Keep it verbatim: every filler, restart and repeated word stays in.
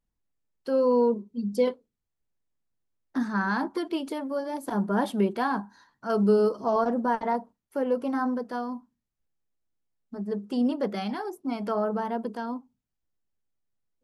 तो टीचर, हाँ तो टीचर बोला शाबाश बेटा, अब और बारह फलों के नाम बताओ। मतलब तीन ही बताए ना उसने, तो और बारह बताओ।